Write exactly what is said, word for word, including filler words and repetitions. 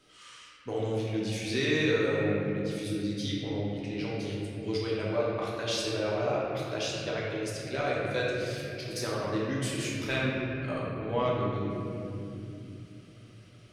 Bah, on a envie de le diffuser, heu, on a envie de le diffuser aux équipes, on a envie que les gens qui f rejoignent la boîte partagent ces valeurs-là, partagent ces caractéristiques-là et en fait, je trouve que c'est un des luxes suprêmes, heu, pour moi de de